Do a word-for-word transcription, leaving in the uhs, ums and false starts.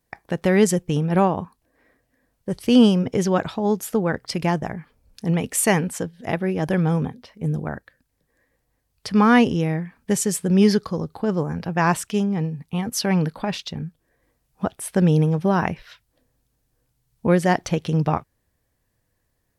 that there is a theme at all. The theme is what holds the work together and makes sense of every other moment in the work. To my ear, this is the musical equivalent of asking and answering the question, what's the meaning of life? Or is that taking Bach?